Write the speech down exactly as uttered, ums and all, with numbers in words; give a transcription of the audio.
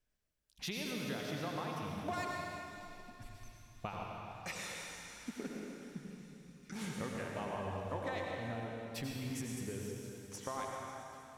She is in the draft. She's on my team. What? Wow. Okay. Wow, wow. Okay. Two weeks into this. Let's try.